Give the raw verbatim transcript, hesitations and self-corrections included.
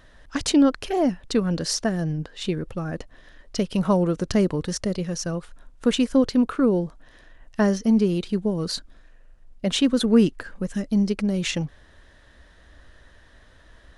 "I do not care to understand," she replied, taking hold of the table to steady herself, for she thought him cruel, as indeed he was, and she was weak with her indignation.